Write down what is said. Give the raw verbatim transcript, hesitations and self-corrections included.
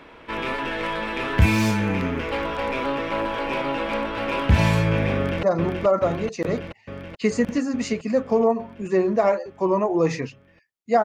Yani looplardan geçerek kesintisiz bir şekilde kolon üzerinde kolona ulaşır. Yani